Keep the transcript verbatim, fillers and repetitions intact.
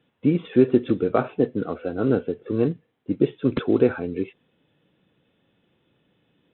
Dies führte zu bewaffneten Auseinandersetzungen, die bis zum Tode Heinrichs